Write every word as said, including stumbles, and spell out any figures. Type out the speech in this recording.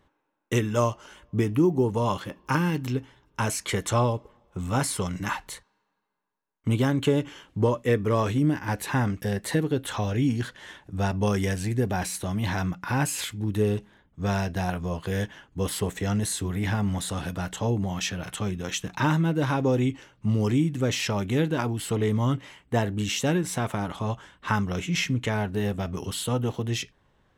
الا به دو گواه عدل از کتاب و سنت. میگن که با ابراهیم ادهم طبق تاریخ و با یزید بسطامی هم عصر بوده و در واقع با سفیان سوری هم مصاحبت ها و معاشرت هایی داشته. احمد حواری مرید و شاگرد ابو سلیمان در بیشتر سفرها همراهیش میکرده و به استاد خودش